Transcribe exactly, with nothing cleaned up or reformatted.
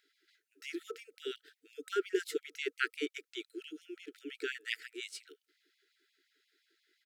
দীর্ঘদিন পর মোকাবিলা ছবিতে তাকে একটি গুরুগম্ভীর ভূমিকায় দেখা গিয়েছিল।